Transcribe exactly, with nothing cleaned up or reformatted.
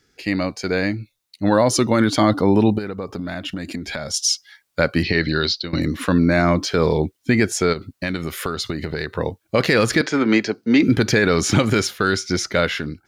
came out today. And we're also going to talk a little bit about the matchmaking tests that Behavior is doing from now till, I think it's the end of the first week of April. Okay, let's get to the meat, meat and potatoes of this first discussion.